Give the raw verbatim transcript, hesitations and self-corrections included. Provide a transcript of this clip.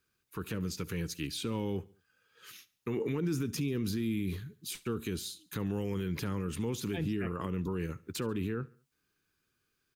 for Kevin Stefanski. So when does the T M Z circus come rolling in town, or is most of it here on in Berea? It's already here?